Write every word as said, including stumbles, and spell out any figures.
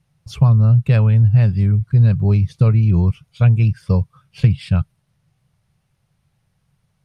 Botswana, Gewyn Heddiw, Guinebwy, Storïwr, Llangeitho, Lleisia.